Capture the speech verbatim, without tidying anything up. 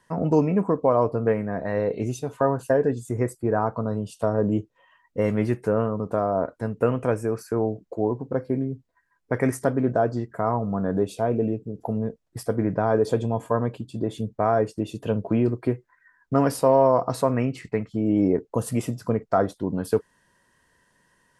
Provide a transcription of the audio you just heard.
Um domínio corporal também, né? É, existe a forma certa de se respirar quando a gente está ali é, meditando, tá tentando trazer o seu corpo para aquele, para aquela estabilidade de calma, né? Deixar ele ali com, com estabilidade, deixar de uma forma que te deixe em paz, te deixe tranquilo, que não é só a sua mente que tem que conseguir se desconectar de tudo, né?